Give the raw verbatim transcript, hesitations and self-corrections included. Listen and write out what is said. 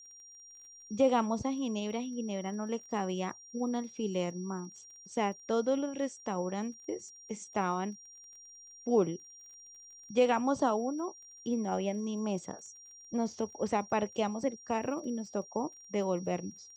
Llegamos a Ginebra, y en Ginebra no le cabía un alfiler más. O sea, todos los restaurantes estaban full. Llegamos a uno y no habían ni mesas. Nos tocó, o sea, parqueamos el carro y nos tocó devolvernos.